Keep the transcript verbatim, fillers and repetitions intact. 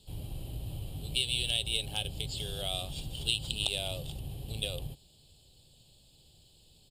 We'll give you an idea on how to fix your uh, leaky uh, window.